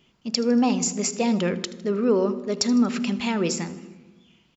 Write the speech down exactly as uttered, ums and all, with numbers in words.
It remains the standard, the rule, the term of comparison.